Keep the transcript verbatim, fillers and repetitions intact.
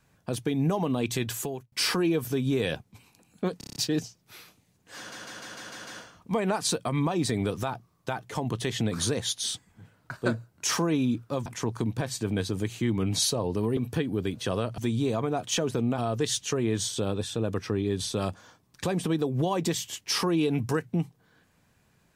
has been nominated for Tree of the Year, which is... I mean, that's amazing that that, that competition exists. The tree of natural competitiveness of the human soul. They were compete with each other the year. I mean, that shows that uh, this tree is, uh, this celebrity is, uh, claims to be the widest tree in Britain.